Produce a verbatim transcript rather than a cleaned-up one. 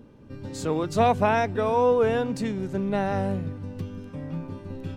So it's off I go into the night.